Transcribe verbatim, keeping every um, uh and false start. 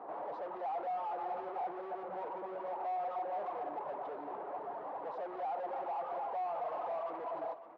وصل على علي أمير المؤمنين وقائد الغر المحجلين، وصل على المبعث الطاهر فاطمة